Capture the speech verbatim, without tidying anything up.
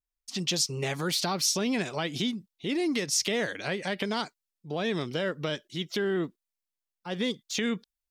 just never stopped slinging it. Like he, he didn't get scared. I, I cannot blame him there, but he threw, I think, two